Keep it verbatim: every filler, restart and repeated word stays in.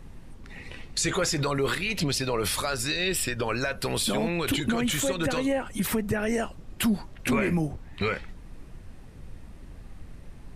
C'est quoi? C'est dans le rythme, c'est dans le phrasé, c'est dans l'attention. Non, tout, tu, non, il, tu faut sens de derrière, temps... il faut être derrière tout, tous ouais. les mots. Ouais.